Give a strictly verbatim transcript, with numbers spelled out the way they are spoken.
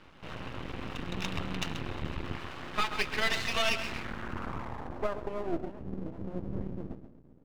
Cockpit courtesy like?